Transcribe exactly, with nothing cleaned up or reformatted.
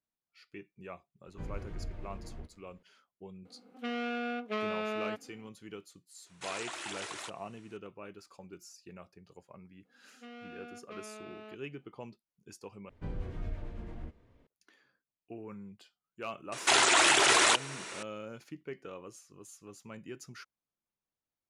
späten, ja, also Freitag ist geplant, das hochzuladen. Und genau, vielleicht sehen wir uns wieder zu zweit, vielleicht ist der Arne wieder dabei, das kommt jetzt je nachdem darauf an, wie, wie er das alles so geregelt bekommt, ist doch immer. Und ja, lasst uns äh, Feedback da, was, was, was meint ihr zum Spiel?